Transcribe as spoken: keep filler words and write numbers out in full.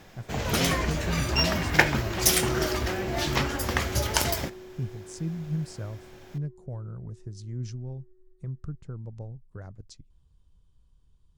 He had seated himself in a corner with his usual imperturbable gravity.